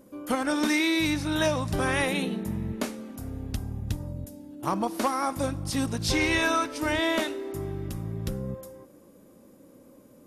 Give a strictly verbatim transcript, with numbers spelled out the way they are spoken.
Pernilee's little thing. I'm a father to the children.